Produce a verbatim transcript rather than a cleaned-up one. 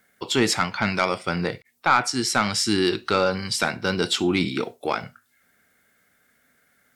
我最常看到的分类大致上是跟闪灯的处理有关。